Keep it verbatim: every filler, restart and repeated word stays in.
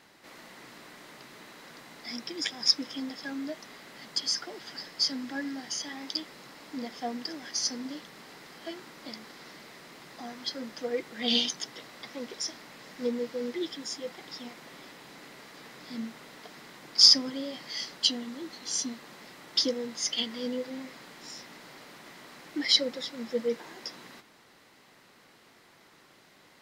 I think it was last weekend I filmed it. I just got sunburned last Saturday and I filmed it last Sunday, I think, and arms were bright red. I think it's a memory one, but you can see a bit here. Um, sorry if during it you see peeling skin anywhere. My shoulders were really bad.